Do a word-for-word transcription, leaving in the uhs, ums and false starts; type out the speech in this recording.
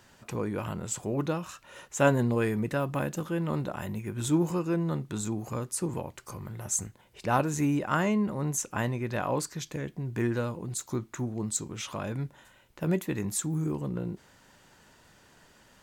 Johannes Rodach, seine neue Mitarbeiterin und einige Besucherinnen und Besucher zu Wort kommen lassen. Ich lade Sie ein, uns einige der ausgestellten Bilder und Skulpturen zu beschreiben, damit wir den Zuhörenden